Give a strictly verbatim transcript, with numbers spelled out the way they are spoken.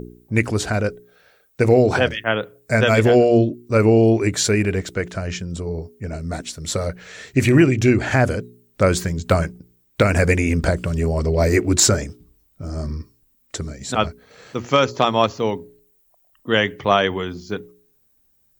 Nicholas had it. They've all had, it. had it, and they've, they've all it. they've all exceeded expectations or you know matched them. So if you really do have it, those things don't don't have any impact on you either way. It would seem um, to me. So no, the first time I saw Greg play was at